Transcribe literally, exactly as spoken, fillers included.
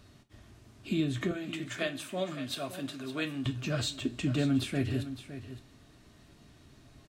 He is going to transform himself into the wind just to demonstrate his